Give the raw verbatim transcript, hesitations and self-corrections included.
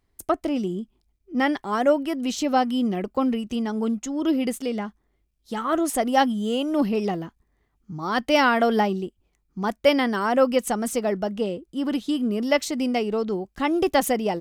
ಆಸ್ಪತ್ರೆಲಿ ನನ್ ಆರೋಗ್ಯದ್ ವಿಷ್ಯವಾಗಿ ನಡ್ಕೊಂಡ್ ರೀತಿ ನಂಗೊಂಚೂರೂ ಹಿಡಿಸ್ಲಿಲ್ಲ. ಯಾರೂ ಸರ್ಯಾಗ್ ಏನ್ನೂ ಹೇಳಲ್ಲ, ಮಾತೇ ಆಡೋಲ್ಲ ಇಲ್ಲಿ. ಮತ್ತೆ ನನ್ ಆರೋಗ್ಯದ್ ಸಮಸ್ಯೆಗಳ್ ಬಗ್ಗೆ ಇವ್ರ್ ಹೀಗ್ ನಿರ್ಲಕ್ಷ್ಯದಿಂದ ಇರೋದು ಖಂಡಿತ ಸರಿ ಅಲ್ಲ.